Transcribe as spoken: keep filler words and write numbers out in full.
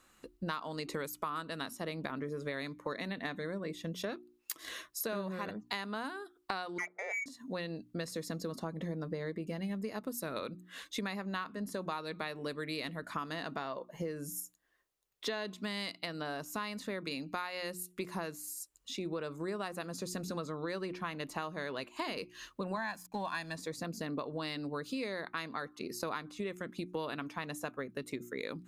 not only to respond, and that setting boundaries is very important in every relationship. So mm-hmm. had Emma uh, when Mister Simpson was talking to her in the very beginning of the episode, she might have not been so bothered by Liberty and her comment about his judgment and the science fair being biased, because she would have realized that Mister Simpson was really trying to tell her, like, hey, when we're at school, I'm Mister Simpson, but when we're here, I'm Archie. So I'm two different people, and I'm trying to separate the two for you.